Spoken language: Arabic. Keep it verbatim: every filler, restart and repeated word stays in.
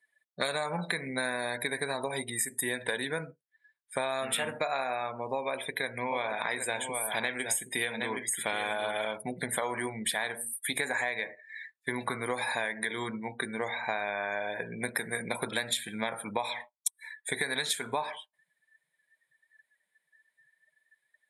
أنا ممكن آه، كده كده هاروح ييجي ست أيام تقريبا. فمش عارف إمم. بقى موضوع بقى الفكرة إن هو موضوع بقى الفكرة عايز إن أشوف هو هنعمل إيه في عايز الست أيام هنعمل إيه دول. في الست أيام دول. فممكن في أول يوم مش عارف في كذا حاجة. في ممكن نروح الجالون، ممكن نروح آه، ممكن ناخد لانش في المر في البحر. فكرة إن لانش في البحر